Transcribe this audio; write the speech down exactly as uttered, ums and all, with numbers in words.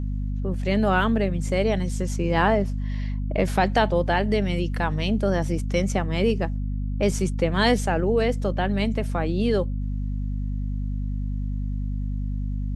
sufriendo hambre, miseria, necesidades, eh, falta total de medicamentos, de asistencia médica. El sistema de salud es totalmente fallido.